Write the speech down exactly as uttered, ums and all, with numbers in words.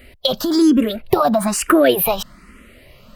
Equilíbrio em todas as coisas.